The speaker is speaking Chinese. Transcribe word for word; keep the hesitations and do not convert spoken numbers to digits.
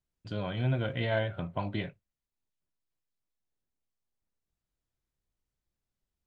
这种，因为那个 A I 很方便。